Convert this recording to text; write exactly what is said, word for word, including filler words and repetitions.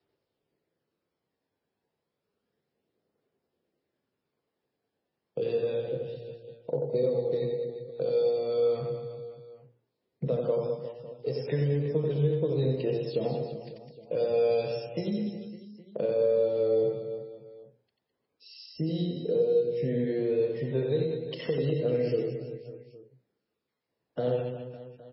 Et- Ok, ok. Euh, d'accord. Est-ce que je vais poser, je vais poser une question? Euh, si, euh, si euh, tu, tu devais créer un jeu, un,